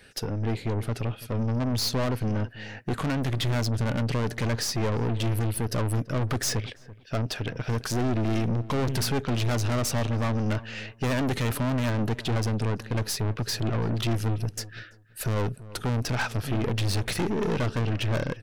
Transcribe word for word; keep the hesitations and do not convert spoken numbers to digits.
أمريكي قبل فترة، فمن ضمن السوالف إنه يكون عندك جهاز مثلا أندرويد جالكسي أو ال جي فيلفت أو أو بيكسل، فهمت؟ فهذاك زي اللي من قوة تسويق الجهاز هذا صار نظام إنه يا عندك آيفون يا عندك جهاز أندرويد جالكسي أو بيكسل أو ال جي فيلفت، فتكون تلاحظ في أجهزة كثيرة غير الجهاز